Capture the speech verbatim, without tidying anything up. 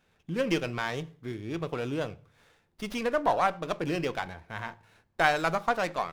เรื่องเดียวกันไหมหรือมันคนละเรื่องจริงๆแล้วต้องบอกว่ามันก็เป็นเรื่องเดียวกันนะฮะแต่เราต้องเข้าใจก่อน